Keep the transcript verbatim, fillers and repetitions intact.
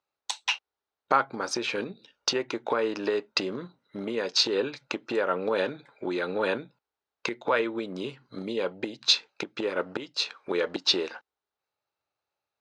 Park ma-City tye ki kwayi lee tim mia acel ki pyerangwen wi angwen ki kwayi winyi mia abic ki pyerabic wi abicel.